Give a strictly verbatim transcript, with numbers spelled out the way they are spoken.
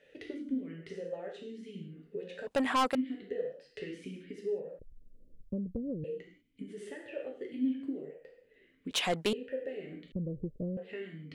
It was borne to the large museum which Copenhagen had built to receive his work, and buried in the center of the inner court, which had been prepared under his own hand.